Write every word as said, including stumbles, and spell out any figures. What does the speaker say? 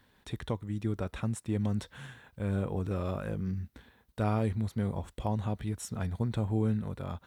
TikTok-Video, da tanzt jemand äh, oder ähm, da, ich muss mir auf Pornhub jetzt einen runterholen oder